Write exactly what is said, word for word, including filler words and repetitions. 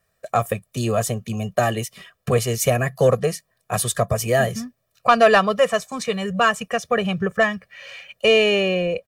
afectivas, sentimentales, pues eh, sean acordes a sus capacidades. Uh-huh. Cuando hablamos de esas funciones básicas, por ejemplo, Frank, eh,